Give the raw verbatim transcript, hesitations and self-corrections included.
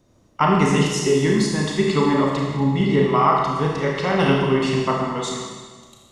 Angesichts der jüngsten Entwicklungen auf dem Immobilienmarkt wird er kleinere Brötchen backen müssen.